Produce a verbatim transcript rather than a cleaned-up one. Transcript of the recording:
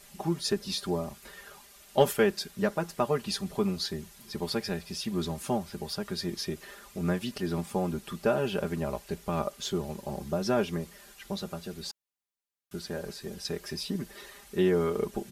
cool cette histoire. En fait, il n'y a pas de paroles qui sont prononcées. C'est pour ça que c'est accessible aux enfants. C'est pour ça que c'est, c'est, on invite les enfants de tout âge à venir. Alors peut-être pas ceux en, en bas âge, mais je pense à partir de ça, c'est, c'est assez accessible. Et euh, pour,